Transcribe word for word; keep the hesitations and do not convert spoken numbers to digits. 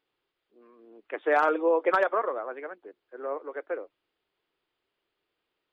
que sea algo que no haya prórroga, básicamente, es lo, lo que espero.